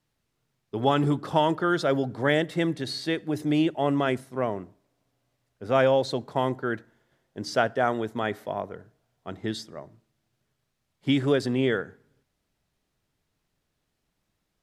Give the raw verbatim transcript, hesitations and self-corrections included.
The one who conquers, I will grant him to sit with me on my throne, as I also conquered and sat down with my Father on his throne. He who has an ear,